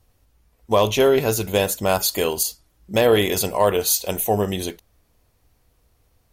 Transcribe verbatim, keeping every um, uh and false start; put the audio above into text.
While Jerry has advanced math skills, Mary is an artist and former music teacher.